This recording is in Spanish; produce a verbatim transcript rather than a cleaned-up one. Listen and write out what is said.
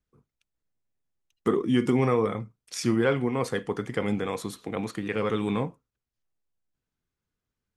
Pero yo tengo una duda. Si hubiera alguno, o sea, hipotéticamente, ¿no? Supongamos que llega a haber alguno.